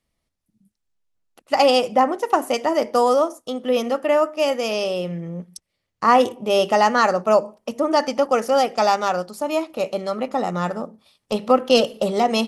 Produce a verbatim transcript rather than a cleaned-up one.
eh, da muchas facetas de todos, incluyendo creo que de, mm, ay, de Calamardo, pero esto es un datito curioso de Calamardo. ¿Tú sabías que el nombre Calamardo es porque es la mezcla